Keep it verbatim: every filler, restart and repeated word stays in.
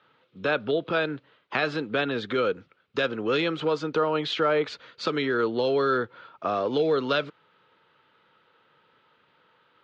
that bullpen hasn't been as good. Devin Williams wasn't throwing strikes. Some of your lower, uh, lower level